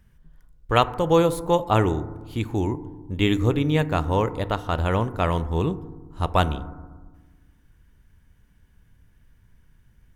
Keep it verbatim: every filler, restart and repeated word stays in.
প্ৰাপ্তবয়স্ক আৰু শিশুৰ দীৰ্ঘদিনীয়া কাহৰ এটা সাধাৰণ কাৰণ হ'ল হাঁপানি।